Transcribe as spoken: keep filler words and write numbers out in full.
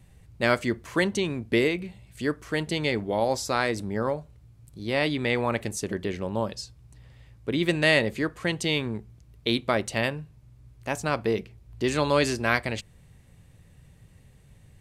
Now, if you're printing big, if you're printing a wall-size mural, yeah, you may want to consider digital noise. But even then, if you're printing eight by ten, that's not big. Digital noise is not going to